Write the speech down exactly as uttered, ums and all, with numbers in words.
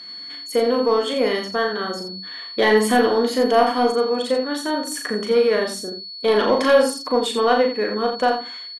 Senin o borcu yönetmen lazım. Yani sen onun üstüne daha fazla borç yaparsan sıkıntıya girersin. Yani o tarz konuşmalar yapıyorum. Hatta